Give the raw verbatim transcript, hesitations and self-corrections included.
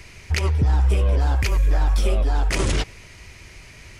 Pick it up, pick it up, pick it up, pick it up.